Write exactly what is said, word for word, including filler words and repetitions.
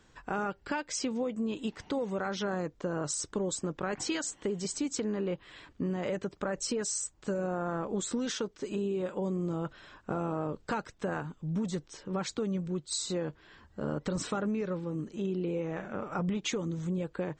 Как сегодня и кто выражает спрос на протест, и действительно ли этот протест услышат, и он как-то будет во что-нибудь трансформирован или облечен в некое